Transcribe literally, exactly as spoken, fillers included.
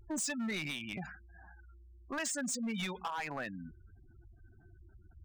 Listen to me! Listen to me, you island!